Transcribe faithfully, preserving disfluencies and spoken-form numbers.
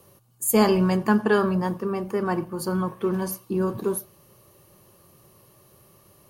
Se alimentan predominantemente de mariposas nocturnas y otros insectos.